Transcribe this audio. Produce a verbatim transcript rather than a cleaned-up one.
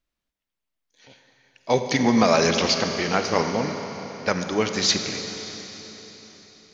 Ha obtingut medalles als Campionats del món d'ambdues disciplines.